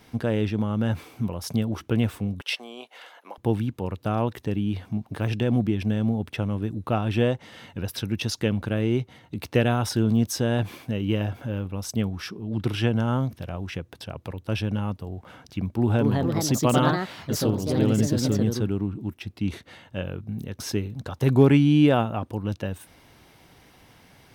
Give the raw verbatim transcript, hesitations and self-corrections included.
je, že máme vlastně už plně funkční mapový portál, který každému běžnému občanovi ukáže ve Středočeském kraji, která silnice je vlastně už udržená, která už je třeba protažená tou, tím pluhem, pluhem nasypaná. Jsou rozděleny ty silnice do určitých jaksi kategorií a, a podle té